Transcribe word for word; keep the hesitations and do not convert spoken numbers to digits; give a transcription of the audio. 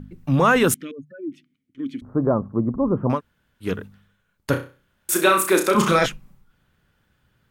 Майя стала ставить против цыганского гипноза шаманские барьеры. Так цыганская старушка, наш